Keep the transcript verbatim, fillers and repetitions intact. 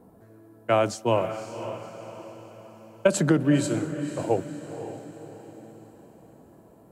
God's love. That's a good reason to hope.